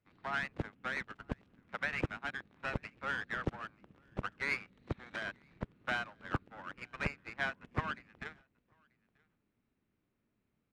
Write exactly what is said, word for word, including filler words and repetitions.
inclined to favor committing the one hundred seventy-third Airborne Brigade to that battle, therefore. He believes he has authority to do